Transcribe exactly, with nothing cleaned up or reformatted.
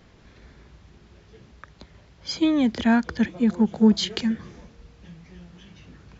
синий трактор и кукутики